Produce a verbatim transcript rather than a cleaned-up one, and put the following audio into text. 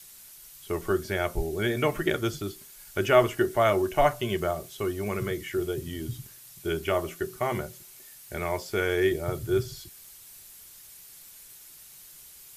So for example, and don't forget this is a JavaScript file we're talking about, so you want to make sure that you use the JavaScript comments. And I'll say uh, this